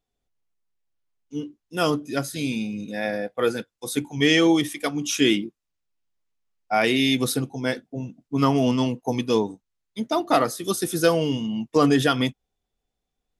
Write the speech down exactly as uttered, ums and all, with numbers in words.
Hum, Não, assim, é, por exemplo, você comeu e fica muito cheio. Aí você não come, com- não, não come de novo. Então, cara, se você fizer um planejamento